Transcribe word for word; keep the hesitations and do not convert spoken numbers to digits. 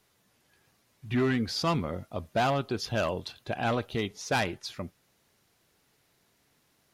During summer, a ballot is held to allocate sites from